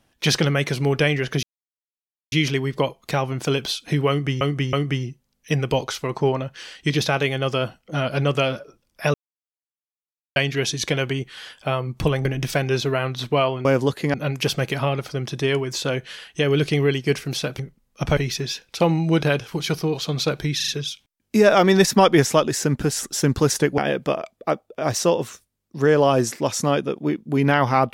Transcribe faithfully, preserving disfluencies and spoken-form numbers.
just going to make us more dangerous, because usually we've got Calvin Phillips who won't be won't be won't be in the box for a corner. You're just adding another uh, another dangerous. It's going to be um, pulling defenders around as well, and way of looking at, and just make it harder for them to deal with. So yeah, we're looking really good from set pieces. Tom Woodhead, what's your thoughts on set pieces? Yeah, I mean, this might be a slightly simplis- simplistic way, but I, I sort of realised last night that we, we now had